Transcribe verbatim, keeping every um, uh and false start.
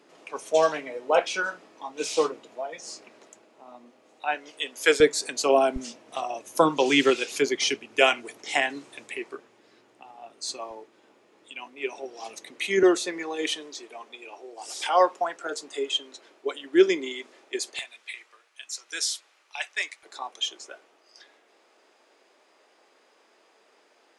performing a lecture on this sort of device. Um, I'm in physics, and so I'm a firm believer that physics should be done with pen and paper. Uh, so you don't need a whole lot of computer simulations, you don't need a whole lot of PowerPoint presentations. What you really need is pen and paper. And so this, I think, accomplishes that.